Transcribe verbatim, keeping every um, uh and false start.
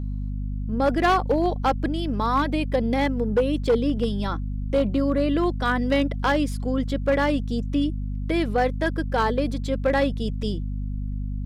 मगरा ओह् अपनी मां दे कन्नै मुंबई चली गेइयां ते ड्यूरेलो कान्वेंट हाई स्कूल च पढ़ाई कीती ते वर्तक कालेज च पढ़ाई कीती।